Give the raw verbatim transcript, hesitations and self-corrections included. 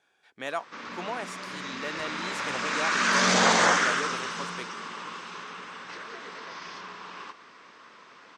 Mais alors, comment est-ce qu'il analyse, quel regard il porte sur la période rétrospective ?